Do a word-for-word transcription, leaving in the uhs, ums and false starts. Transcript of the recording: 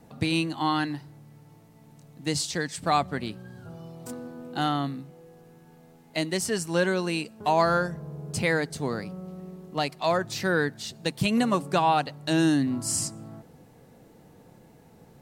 being on this church property. Um, and this is literally our territory. Like our church, the kingdom of God owns